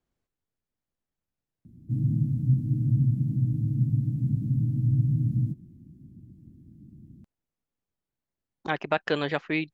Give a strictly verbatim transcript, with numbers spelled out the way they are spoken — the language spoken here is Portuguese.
Ah, que bacana, eu já fui